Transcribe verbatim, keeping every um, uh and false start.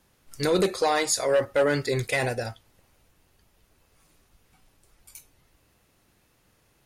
No declines are apparent in Canada.